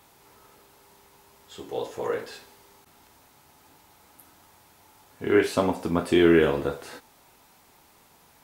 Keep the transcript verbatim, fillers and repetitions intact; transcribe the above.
support for it. Here is some of the material that